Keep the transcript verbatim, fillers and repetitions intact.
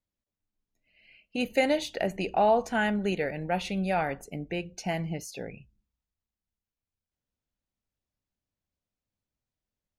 He finished as the all-time leader in rushing yards in Big Ten history.